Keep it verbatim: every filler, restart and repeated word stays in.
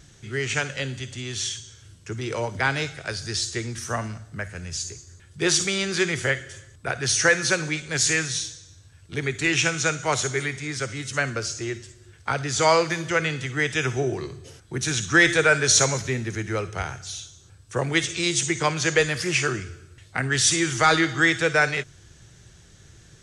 Creation entities to be organic as distinct from mechanistic. This means, in effect, that the strengths and weaknesses, limitations and possibilities of each member state are dissolved into an integrated whole, which is greater than the sum of the individual parts, from which each becomes a beneficiary and receives value greater than it